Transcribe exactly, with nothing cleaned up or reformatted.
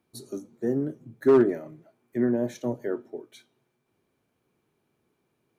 of Ben Gurion International Airport.